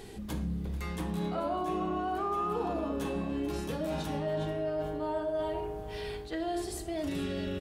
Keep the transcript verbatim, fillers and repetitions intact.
Oh, it's the treasure of my life, just to spend it.